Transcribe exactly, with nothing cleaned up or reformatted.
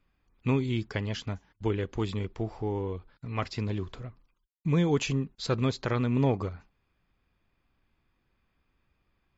Ну и, конечно, более позднюю эпоху Мартина Лютера. Мы очень, с одной стороны, много